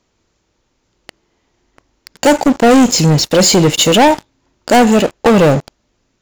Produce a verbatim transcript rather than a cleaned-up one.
как упоительны спросили вчера кавер орел